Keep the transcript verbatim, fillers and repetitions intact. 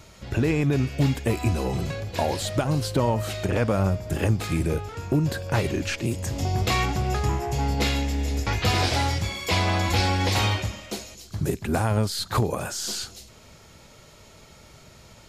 Plänen und Erinnerungen aus Bernsdorf, Drebber, Drentfehde und Eidelstedt. Mit Lars Kors.